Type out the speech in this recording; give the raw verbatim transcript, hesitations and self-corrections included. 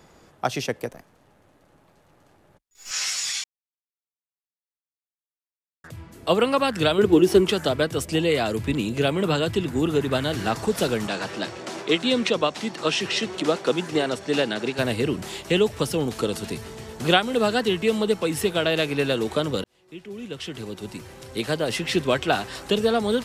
अशी शक्यता आहे. औरंगाबाद ग्रामीण पोलिसांच्या ताब्यात असलेल्या या आरोपींनी ग्रामीण भागातील गोरगरिबांना लाखोचा गंडा घातला. एटीएमच्या बाबतीत अशिक्षित किंवा कमी ज्ञान असलेल्या नागरिकांना हेरून हे लोक फसवणूक करत होते. ग्रामीण भागात एटीएम मध्ये पैसे काढायला गेलेल्या लोकांवर ही टोळी लक्ष ठेवत होती. एखादा अशिक्षित वाटला तर त्याला मदत